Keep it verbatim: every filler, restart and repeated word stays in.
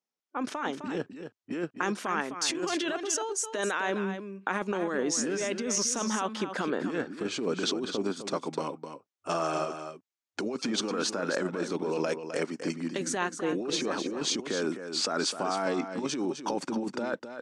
I'm fine. Yeah, yeah, yeah. yeah. I'm fine. two hundred episodes? Then I'm. I have no worries. The ideas will somehow keep coming. Yeah, for sure. There's always something to talk about. Uh, the one thing is going to understand that everybody's not going to like everything you do. Exactly. Once you once you can satisfy, once you're comfortable with that,